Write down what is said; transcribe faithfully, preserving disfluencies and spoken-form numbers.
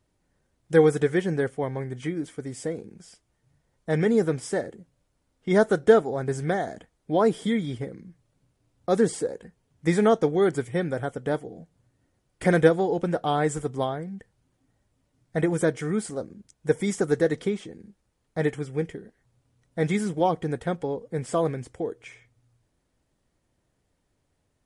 There was a division therefore among the Jews for these sayings. And many of them said, He hath a devil, and is mad. Why hear ye him? Others said, These are not the words of him that hath a devil. Can a devil open the eyes of the blind? And it was at Jerusalem, the feast of the dedication, and it was winter. And Jesus walked in the temple in Solomon's porch.